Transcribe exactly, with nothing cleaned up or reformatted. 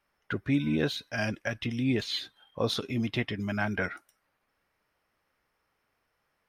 Tropelius and Attilius also imitated Menander.